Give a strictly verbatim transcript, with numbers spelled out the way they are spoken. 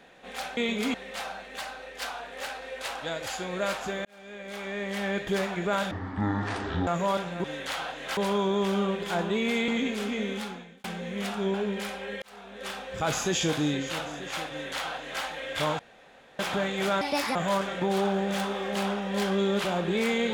گر صورت تنگون نهان بود علی خسته شدی تا پیوند نهان بود علی